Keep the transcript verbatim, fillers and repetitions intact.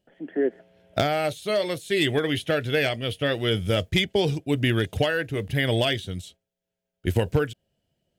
Listen to it. Uh, so let's see. Where do we start today? I'm going to start with uh, people who would be required to obtain a license before purchasing